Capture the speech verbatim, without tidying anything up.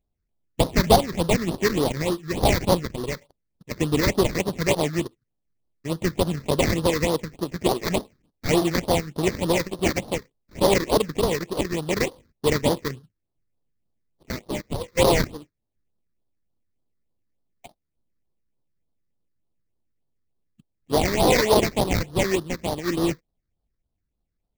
بس ده الفضاء مش كله يعني هو دي حاجه خالص خلي بالك. لكن دلوقتي رحلات الفضاء موجوده، ممكن تاخد الفضاء زي زي تطلع القمر، حاولي مثلا تروح اللي هو تطلع بس صور الارض كده ويوريك الارض من بره ورجعوك تاني. يعني هو مثلا هتزود مثلا نقول ايه